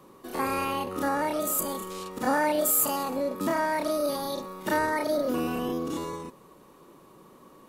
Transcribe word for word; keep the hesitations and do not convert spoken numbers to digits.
five, forty-six, forty-seven, forty-eight, forty-nine.